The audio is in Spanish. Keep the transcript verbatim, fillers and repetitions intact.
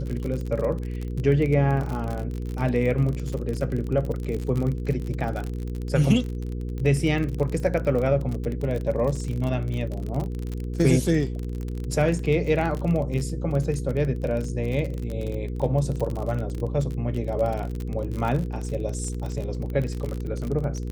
películas de terror. Yo llegué a, a, a leer mucho sobre esa película porque fue muy criticada. O sea, como decían, ¿por qué está catalogado como película de terror si no da miedo, no? Sí, sí, sí. ¿Sabes qué? Era como, es como esta historia detrás de eh, cómo se formaban las brujas o cómo llegaba como el mal hacia las, hacia las mujeres y convertirlas en brujas.